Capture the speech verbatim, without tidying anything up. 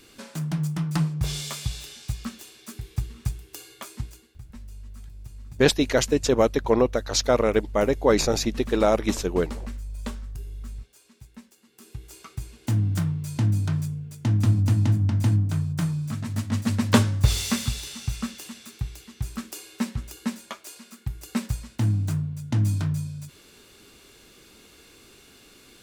Beste ikastetxe bateko nota kaskarraren parekoa izan zitekeela argi zegoen.